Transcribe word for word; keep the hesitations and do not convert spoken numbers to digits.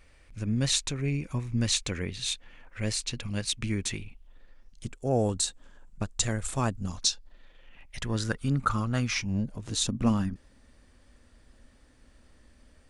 The mystery of mysteries rested on its beauty. It awed, but terrified not. It was the incarnation of the sublime.